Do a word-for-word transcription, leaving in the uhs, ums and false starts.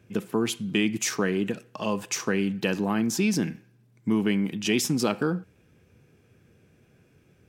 the first big trade of trade deadline season, moving Jason Zucker